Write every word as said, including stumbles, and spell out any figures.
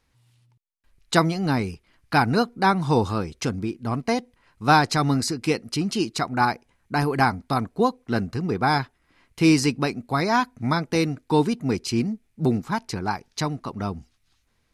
Trong những ngày, cả nước đang hồ hởi chuẩn bị đón Tết và chào mừng sự kiện chính trị trọng đại Đại hội Đảng Toàn quốc lần thứ mười ba, thì dịch bệnh quái ác mang tên cô vít mười chín bùng phát trở lại trong cộng đồng.